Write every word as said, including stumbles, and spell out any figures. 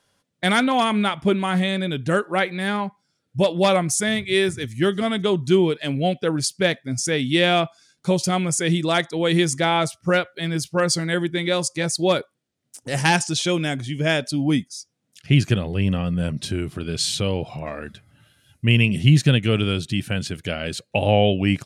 And I know I'm not putting my hand in the dirt right now, but what I'm saying is if you're going to go do it and want their respect and say, yeah, Coach Tomlin said he liked the way his guys prep and his presser and everything else, guess what? It has to show now because you've had two weeks. He's going to lean on them, too, for this so hard. Meaning he's going to go to those defensive guys all week